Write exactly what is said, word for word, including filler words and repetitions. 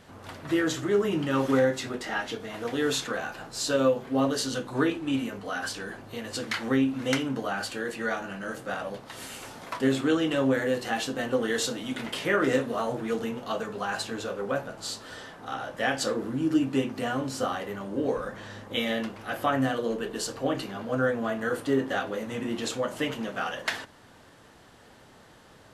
There's really nowhere to attach a bandolier strap, so while this is a great medium blaster, and it's a great main blaster if you're out in a Nerf battle, there's really nowhere to attach the bandolier so that you can carry it while wielding other blasters, other weapons. Uh, that's a really big downside in a war, and I find that a little bit disappointing. I'm wondering why Nerf did it that way. Maybe they just weren't thinking about it.